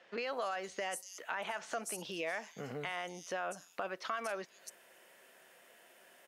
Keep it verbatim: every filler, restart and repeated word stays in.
realized that I have something here, mm-hmm. and uh, by the time I was